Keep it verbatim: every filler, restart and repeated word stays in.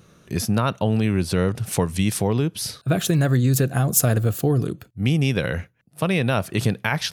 is not only reserved for V for loops. I've actually never used it outside of a for loop. Me neither. Funny enough, it can actually